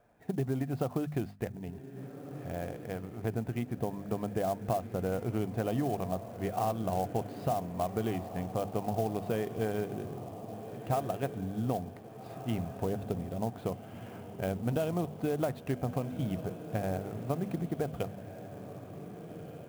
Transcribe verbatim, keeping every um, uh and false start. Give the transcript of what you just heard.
Det blir lite så här sjukhusstämning. Jag vet inte riktigt om de inte är anpassade runt hela jorden att vi alla har fått samma belysning för att de håller sig eh, kalla rätt långt in på eftermiddagen också. Eh, men däremot eh, lightstrippen från Eve eh, var mycket, mycket bättre.